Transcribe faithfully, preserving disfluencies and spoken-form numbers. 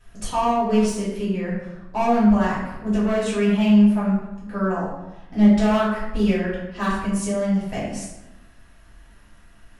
a tall-waisted figure, all in black, with a rosary hanging from the girdle, and a dark beard half concealing the face.